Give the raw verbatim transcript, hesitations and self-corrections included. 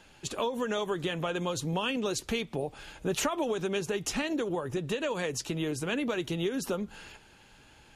over and over again by the most mindless people. The trouble with them is they tend to work. The ditto heads can use them. Anybody can use them.